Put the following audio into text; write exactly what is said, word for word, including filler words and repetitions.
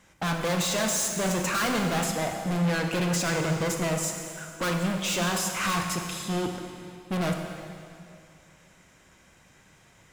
Um, there's just, there's a time investment when you're getting started in business where you just have to keep, you know,